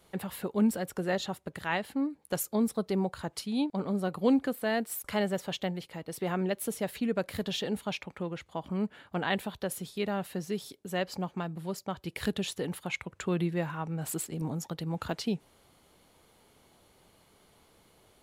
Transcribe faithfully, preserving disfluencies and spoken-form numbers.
einfach für uns als Gesellschaft begreifen, dass unsere Demokratie und unser Grundgesetz keine Selbstverständlichkeit ist. Wir haben letztes Jahr viel über kritische Infrastruktur gesprochen und einfach, dass sich jeder für sich selbst nochmal bewusst macht, die kritischste Infrastruktur, die wir haben, das ist eben unsere Demokratie.